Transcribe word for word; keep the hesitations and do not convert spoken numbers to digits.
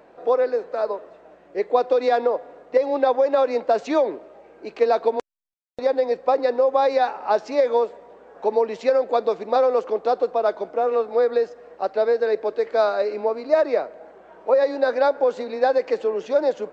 por el Estado ecuatoriano tenga una buena orientación y que la comunidad ecuatoriana en España no vaya a ciegos como lo hicieron cuando firmaron los contratos para comprar los muebles a través de la hipoteca inmobiliaria. Hoy hay una gran posibilidad de que solucionen su